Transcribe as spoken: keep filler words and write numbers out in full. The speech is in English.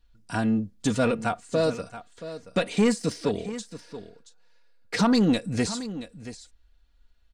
and develop that further. That further. But here's the thought. But here's the thought. Coming this, coming this